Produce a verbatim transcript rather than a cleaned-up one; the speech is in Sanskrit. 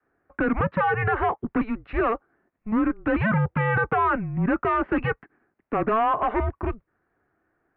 कर्मचारिणः उपयुज्य निर्दयरूपेण तान् निरकासयत् तदा अहं क्रुद्ध